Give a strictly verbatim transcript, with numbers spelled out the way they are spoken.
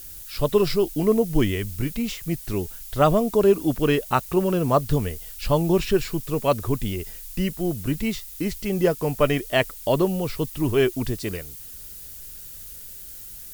সতেরোশো ঊননব্বইয়ে ব্রিটিশ মিত্র ট্রাভাঙ্কোরের উপরে আক্রমণের মাধ্যমে সংঘর্ষের সূত্রপাত ঘটিয়ে টিপু ব্রিটিশ ইস্ট ইন্ডিয়া কোম্পানির এক অদম্য শত্রু হয়ে উঠেছিলেন।